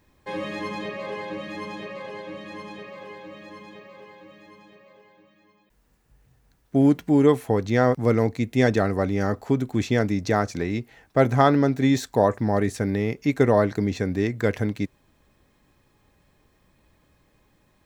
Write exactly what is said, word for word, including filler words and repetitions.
ਭੂਤਪੂਰਵ ਫੌਜੀਆਂ ਵੱਲੋਂ ਕੀਤੀਆਂ ਜਾਣ ਵਾਲੀਆਂ ਖੁਦਕੁਸ਼ੀਆਂ ਦੀ ਜਾਂਚ ਲਈ ਪ੍ਰਧਾਨ ਮੰਤਰੀ ਸਕੌਟ ਮੌਰਿਸਨ ਨੇ ਇੱਕ ਰਾਇਲ ਕਮਿਸ਼ਨ ਦੇ ਗਠਨ ਕੀਤਾ।